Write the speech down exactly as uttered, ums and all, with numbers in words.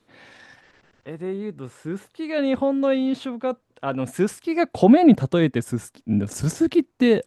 え、で言うと、ススキが日本の印象が、あの、ススキが米に例えてススキ、ススキって